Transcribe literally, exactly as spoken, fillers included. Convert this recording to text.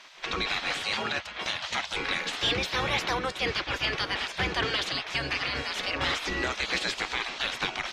Unidades de Outlet del Corte Inglés. Tienes ahora hasta un ochenta por ciento de descuento en una selección de grandes firmas. No dejes de escapar.